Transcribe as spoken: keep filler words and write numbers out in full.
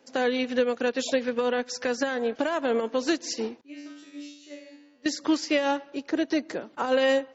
Zostali w demokratycznych wyborach wskazani prawem opozycji. Jest oczywiście dyskusja i krytyka, ale